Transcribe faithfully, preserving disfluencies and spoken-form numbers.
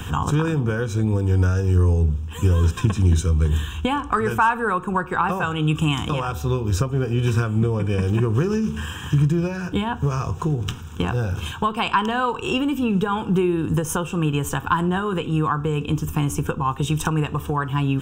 and all it's really time. embarrassing when your nine-year-old, you know, is teaching you something. Yeah, or your five-year-old can work your iPhone oh, and you can't. Oh, yeah. absolutely. Something that you just have no idea. And you go, really? You can do that? Yeah. Wow, cool. Yep. Yeah. Well, okay, I know even if you don't do the social media stuff, I know that you are big into the fantasy football because you've told me that before and how you